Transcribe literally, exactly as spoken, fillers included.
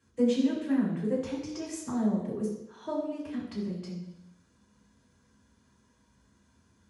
Then she looked round with a tentative smile that was wholly captivating.